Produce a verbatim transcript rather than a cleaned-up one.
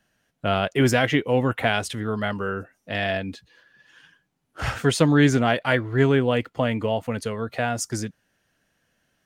Uh, it was actually overcast, if you remember. And for some reason, I, I really like playing golf when it's overcast because it